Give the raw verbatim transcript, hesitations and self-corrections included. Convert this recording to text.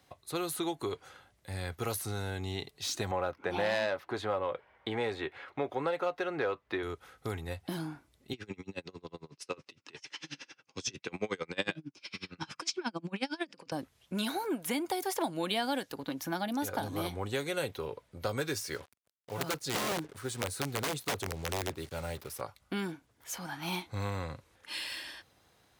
それをすごく、えー、プラスにしてもらってね、福島のイメージもうこんなに変わってるんだよっていう風にね、うん、いい風にみんなにどんどんどんどん伝わっていってほしいと思うよね、うんまあ、福島が盛り上がるってことは日本全体としても盛り上がるってことにつながりますからね。だから盛り上げないとダメですよ。俺たち福島に住んでない人たちも盛り上げていかないとさ。うんそうだね、うん、